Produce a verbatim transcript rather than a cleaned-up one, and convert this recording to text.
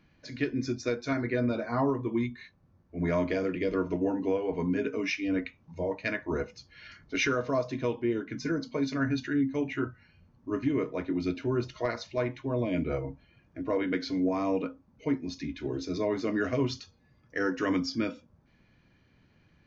to kittens, it's that time again, that hour of the week when we all gather together of the warm glow of a mid-oceanic volcanic rift to share a frosty cold beer, consider its place in our history and culture, review it like it was a tourist class flight to Orlando, and probably make some wild, pointless detours. As always, I'm your host, Eric Drummond Smith.